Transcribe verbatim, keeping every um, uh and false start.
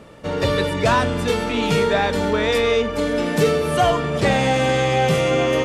If it's got to be that way, it's okay.